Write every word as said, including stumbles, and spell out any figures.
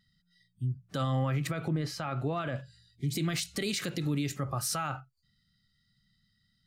Então, a gente vai começar agora. A gente tem mais três categorias para passar.